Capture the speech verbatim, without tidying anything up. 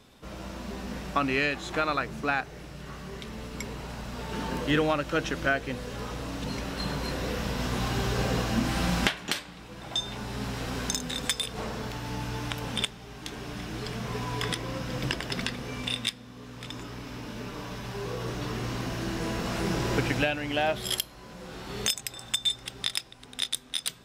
on the edge. It's kind of like flat. You don't want to cut your packing. Put your Glen ring glass.